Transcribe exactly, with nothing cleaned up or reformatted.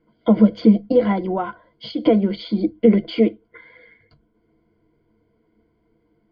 Envoie-t-il Hiraiwa Shikayoshi le tuer?